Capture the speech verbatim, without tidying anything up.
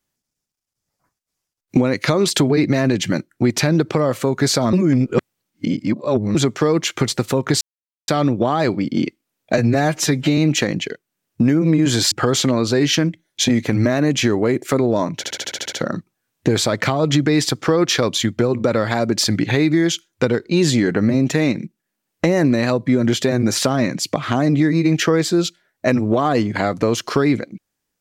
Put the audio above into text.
When it comes to weight management, we tend to put our focus on Owen's approach puts the focus on why we eat, and that's a game changer. Noom uses personalization so you can manage your weight for the long term. Their psychology-based approach helps you build better habits and behaviors that are easier to maintain. And they help you understand the science behind your eating choices and why you have those cravings.